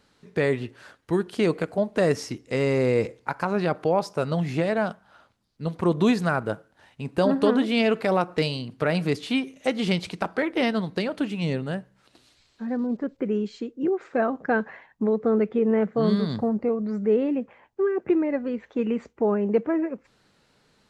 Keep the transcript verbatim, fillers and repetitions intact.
Perde. Porque o que acontece é a casa de aposta não gera, não produz nada. Então todo o Uhum. dinheiro que ela tem pra investir é de gente que tá perdendo, não tem outro dinheiro, né? Cara, muito triste. E o Felca, voltando aqui, né, falando dos Hum, conteúdos dele, não é a primeira vez que ele expõe. Depois